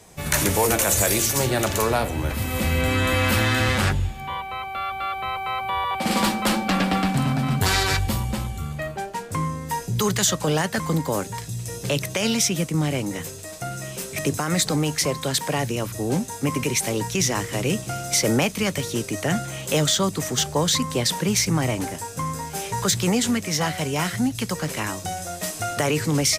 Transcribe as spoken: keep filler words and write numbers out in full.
Λοιπόν, να καθαρίσουμε για να προλάβουμε. Τούρτα σοκολάτα Concord. Εκτέλεση για τη μαρέγκα. Χτυπάμε στο μίξερ το ασπράδι αυγού με την κρυσταλλική ζάχαρη σε μέτρια ταχύτητα έως ότου φουσκώσει και ασπρίσει η μαρέγκα. Κοσκινίζουμε τη ζάχαρη άχνη και το κακάο. Τα ρίχνουμε